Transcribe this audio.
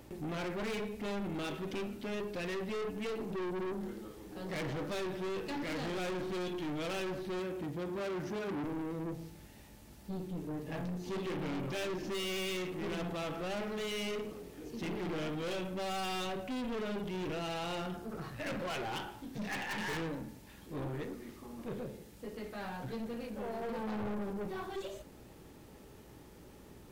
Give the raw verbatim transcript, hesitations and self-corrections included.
Margretto, Maffitte, Taledebia, Duro, Cachapalse, Cachalanse, Tivalanse, Tifabalse, Tifabalse, Tifabalse, si tu ne veux pas, tu me le diras. Voilà. Oui. C'était pas bien terrible.